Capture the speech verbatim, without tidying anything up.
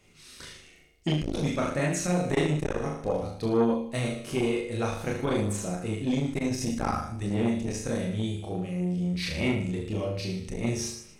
Il punto di partenza dell'intero rapporto è che la frequenza e l'intensità degli eventi estremi, come gli incendi, le piogge intense,